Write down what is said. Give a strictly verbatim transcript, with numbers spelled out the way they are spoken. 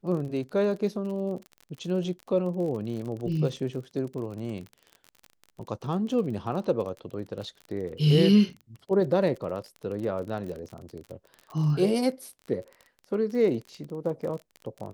うん。で、一回だけその、うちの実家の方に、もう僕がええ。就職してる頃に、なんか誕生日に花束が届いたらしくて、「え、ええ。これ誰から？」っつったら、「いや、何々さん」って言うから、はい。「ええ！」っつって、それで一度だけあったか